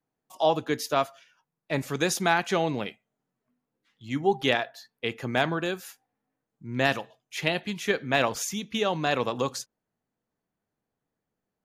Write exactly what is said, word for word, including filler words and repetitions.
all the good stuff. And for this match only, you will get a commemorative medal, championship medal, C P L medal that looks